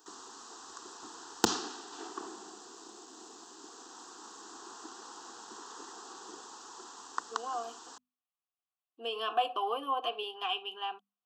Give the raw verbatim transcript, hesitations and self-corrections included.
Đúng rồi. Mình à, bay tối thôi, tại vì ngày mình làm